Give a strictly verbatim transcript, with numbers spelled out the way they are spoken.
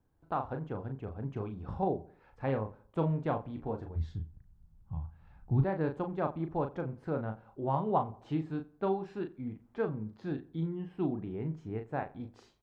到很久很久很久以后才有宗教逼迫这回事。哦，古代的宗教逼迫政策呢，往往其实都是与政治因素连结在一起。